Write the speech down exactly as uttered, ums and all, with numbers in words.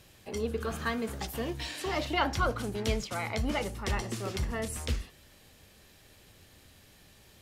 Me because time is essence. So actually, on top of the convenience, right, I really like the product as well because